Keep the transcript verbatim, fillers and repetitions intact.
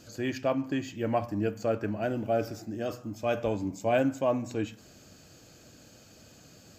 Seestammtisch. Ihr macht ihn jetzt seit dem einunddreißigsten ersten zweitausendzweiundzwanzig.